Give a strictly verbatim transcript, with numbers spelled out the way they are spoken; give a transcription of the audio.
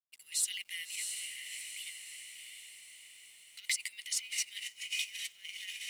Ikuissa oli päiviä kaksikymmentäseitsemän kaikkialla elänyt